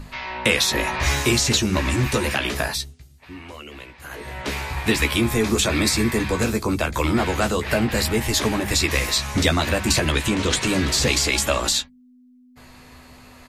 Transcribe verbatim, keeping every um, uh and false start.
Ese, ese es un momento legalitas. Monumental. Desde quince euros al mes siente el poder de contar con un abogado tantas veces como necesites. Llama gratis al novecientos cien seiscientos sesenta y dos.